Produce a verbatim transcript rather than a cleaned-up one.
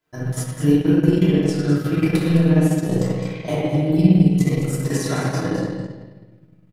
And labor leaders were frequently arrested and union meetings disrupted.